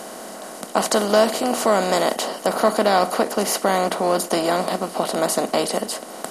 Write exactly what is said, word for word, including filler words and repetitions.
After lurking for a minute, the crocodile quickly sprang towards the young hippopotamus and ate it.